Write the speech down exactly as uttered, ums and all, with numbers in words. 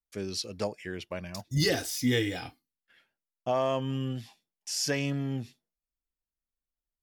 his adult years by now. Yes. Yeah. Yeah. Um, same